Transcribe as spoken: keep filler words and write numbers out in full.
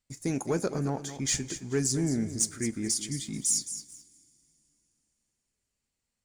You think whether or not he should resume his previous duties.